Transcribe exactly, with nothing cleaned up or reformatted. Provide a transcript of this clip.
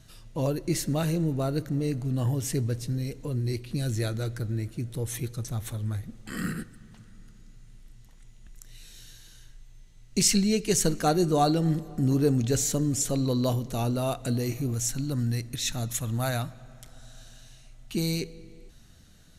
और इस माह मुबारक में गुनाहों से बचने और नेकियां ज़्यादा करने की तौफीक अता फरमाए। इसलिए कि सरकार दो आलम नूर मुजस्सम सल्लल्लाहु ताला अलैहि वसल्लम ने इरशाद फरमाया कि